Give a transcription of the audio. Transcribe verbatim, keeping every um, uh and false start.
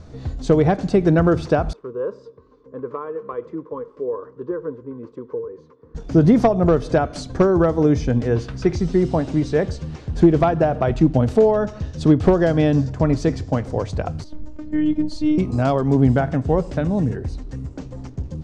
So we have to take the number of steps for this and divide it by two point four, the difference between these two pulleys. So the default number of steps per revolution is sixty-three point three six, so we divide that by two point four, so we program in twenty-six point four steps. Here you can see now we're moving back and forth ten millimeters.